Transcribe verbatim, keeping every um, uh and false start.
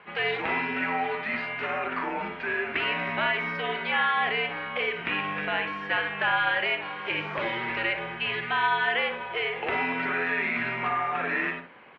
Sogno di star con te. Mi fai sognare e mi fai saltare e oltre il mare e oltre il mare.